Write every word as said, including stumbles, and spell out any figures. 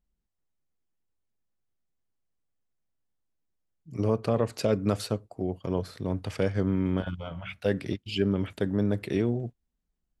اللي هو تعرف تساعد نفسك وخلاص، لو انت فاهم محتاج ايه الجيم محتاج منك ايه